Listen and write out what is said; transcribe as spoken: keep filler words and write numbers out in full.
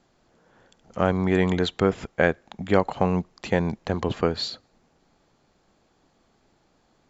I'm meeting Lisbeth at Giok Hong Tian Temple first.